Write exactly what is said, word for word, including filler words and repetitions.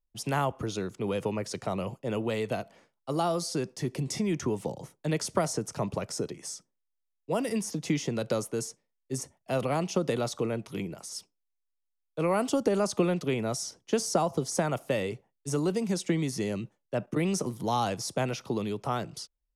now preserve Nuevo Mexicano in a way that allows it to continue to evolve and express its complexities. One institution that does this is El Rancho de las Golondrinas. El Rancho de las Golondrinas, just south of Santa Fe, is a living history museum that brings alive Spanish colonial times.